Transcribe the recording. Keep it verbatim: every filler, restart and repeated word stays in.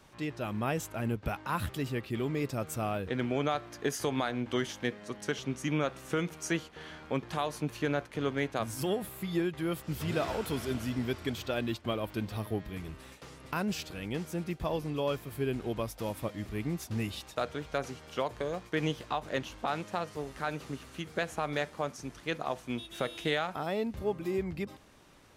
steht da meist eine beachtliche Kilometerzahl. In einem Monat ist so mein Durchschnitt so zwischen siebenhundertfünfzig und eintausendvierhundert Kilometer. So viel dürften viele Autos in Siegen-Wittgenstein nicht mal auf den Tacho bringen. Anstrengend sind die Pausenläufe für den Oberstdorfer übrigens nicht. Dadurch, dass ich jogge, bin ich auch entspannter, so kann ich mich viel besser mehr konzentrieren auf den Verkehr. Ein Problem gibt